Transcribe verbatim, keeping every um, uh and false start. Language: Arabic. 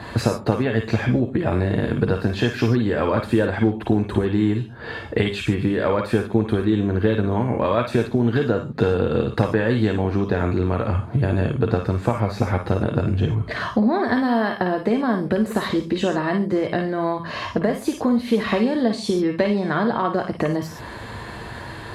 هسا طبيعة الحبوب يعني بدها تنشاف شو هي. أوقات فيها الحبوب تكون تواليل إتش بي في، أوقات فيها تكون تواليل من غير نوع، وأوقات فيها تكون غدد طبيعية موجودة عند المرأة، يعني بدها تنفحص لحتى نقدر نجاوب. وهون أنا دايما بنصح اللي بيجوا لعندي إنه بس يكون في حيلا شيء يبين على الأعضاء التناسلية